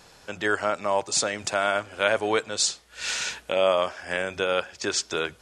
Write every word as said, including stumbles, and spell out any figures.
and deer hunting all at the same time. I have a witness, uh, and uh, just uh,